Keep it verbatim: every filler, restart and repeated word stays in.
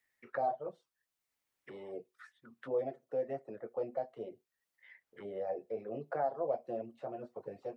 carros, eh, tú obviamente tú debes tener en cuenta que eh, al- el- un carro va a tener mucha menos potencia